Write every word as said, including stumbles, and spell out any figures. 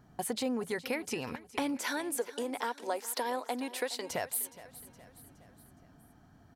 messaging with your care team, and tons of in-app lifestyle and nutrition tips.